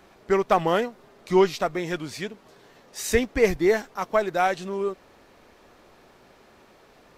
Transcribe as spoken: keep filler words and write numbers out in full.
pelo tamanho, que hoje está bem reduzido, sem perder a qualidade no,